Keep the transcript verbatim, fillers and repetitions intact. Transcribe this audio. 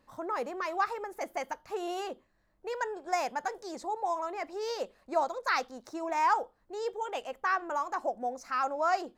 เขาหน่อยได้ไหมว่าให้มันเสร็จเสร็จสักทีนี่มันเลทมาตั้งกี่ชั่วโมงแล้วเนี่ยพี่โยต้องจ่ายกี่คิวแล้วนี่พวกเด็กเอ็กต้ามาร้องแต่หกโมงเช้านะเว้ย